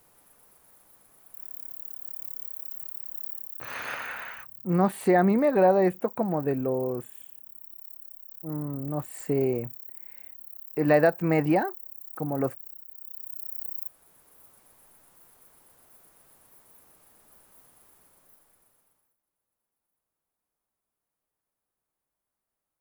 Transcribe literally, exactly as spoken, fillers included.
No sé, a mí me agrada esto como de los, mm, no sé, en la Edad Media, como los